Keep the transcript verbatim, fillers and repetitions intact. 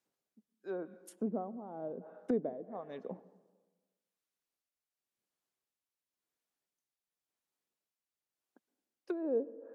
呃四川话对白唱那种。对。